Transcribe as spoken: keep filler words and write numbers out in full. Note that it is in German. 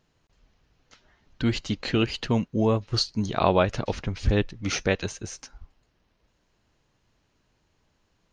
Durch die Kirchturmuhr wussten die Arbeiter auf dem Feld, wie spät es ist.